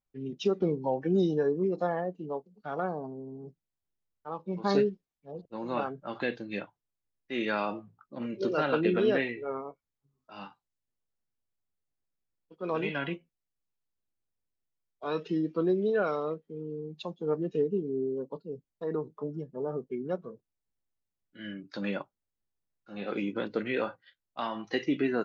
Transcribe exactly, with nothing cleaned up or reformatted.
thì chưa từng có cái gì đấy với người ta ấy, thì nó cũng khá là khá là không hay. Toxic. Đấy, Đúng nhưng rồi, mà ok, từng hiểu. Thì ờ, ừm, nên thực là ra là cái Tuấn vấn nghĩ đề. là À, tôi cứ nói nói đi đi. nói đi. Ờ, thì Tuấn Linh nghĩ là ừ, trong trường hợp như thế thì có thể thay đổi công việc nó là hợp lý nhất rồi. Ừ, từng hiểu, từng hiểu ý với Tuấn Huy rồi. Ờm, thế thì bây giờ